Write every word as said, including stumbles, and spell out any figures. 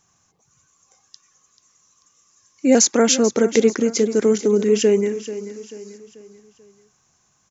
Я спрашивал про перекрытие дорожного движения.